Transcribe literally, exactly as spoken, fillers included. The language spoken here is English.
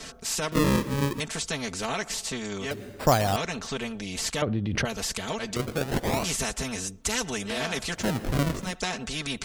several interesting exotics to yep. try out, including the Scout. Did you try the Scout? I did. Jeez, that thing is deadly, man. Yeah. If you're trying to snipe that in PvP,